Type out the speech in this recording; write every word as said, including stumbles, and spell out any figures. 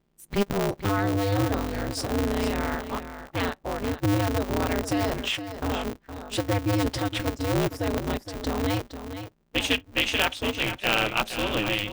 People are landowners and they are at or near the water's edge. Um, should they be in touch with you if they would like to donate? They should. They should absolutely. Uh, absolutely. They,